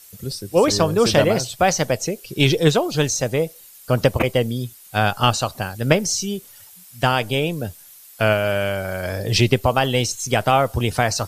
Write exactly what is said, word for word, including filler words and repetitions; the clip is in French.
En plus, c'est, oui, oui, ils sont venus au chalet, dommage. Super sympathique. Et eux autres, je le savais qu'on était pour être amis euh, en sortant. Même si, dans le game, euh, j'ai été pas mal l'instigateur pour les faire sortir.